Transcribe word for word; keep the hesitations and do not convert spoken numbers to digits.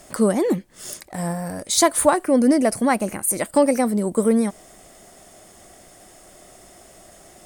Cohen, euh, chaque fois que l'on donnait de la trauma à quelqu'un. C'est-à-dire quand quelqu'un venait au grenier